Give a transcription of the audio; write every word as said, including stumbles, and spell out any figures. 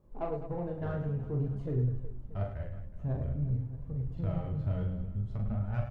I was born in nineteen forty-two. Okay. So, yeah, forty-two. So, so sometime after.